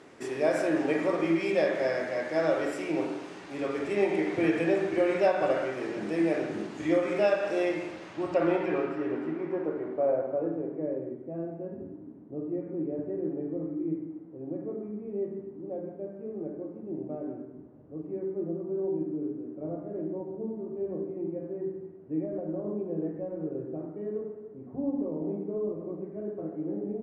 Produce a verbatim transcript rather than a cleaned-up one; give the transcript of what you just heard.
Se le hace un mejor vivir a cada, a cada vecino y lo que tienen que tener prioridad para que tengan prioridad es justamente los, los chiquitos que padecen acá el cáncer, ¿no es cierto? Y hacer el mejor vivir. El mejor vivir es una habitación, una cocina y un baño, ¿no es cierto? Y nosotros tenemos que trabajar en conjunto, ustedes nos tienen que hacer llegar la nómina de acá de San Pedro y juntos unir todos los concejales para que no